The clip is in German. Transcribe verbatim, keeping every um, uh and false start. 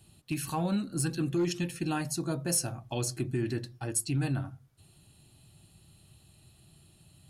Die Frauen sind im Durchschnitt vielleicht sogar besser ausgebildet als die Männer.